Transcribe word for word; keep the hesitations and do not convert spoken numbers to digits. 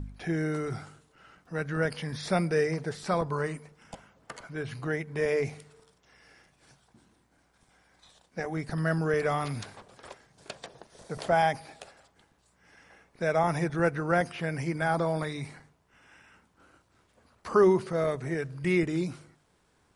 to Resurrection Sunday to celebrate this great day that we commemorate on the fact that on his resurrection he not only proof of his deity,